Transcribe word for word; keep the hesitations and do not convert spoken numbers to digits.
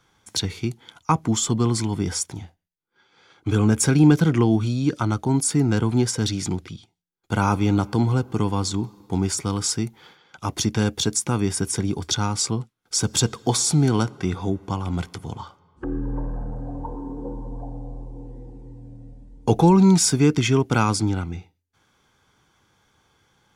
střechy a působil zlověstně. Byl necelý metr dlouhý a na konci nerovně seříznutý. Právě na tomhle provazu, pomyslel si, a při té představě se celý otřásl, se před osmi lety houpala mrtvola. Okolní svět žil prázdninami.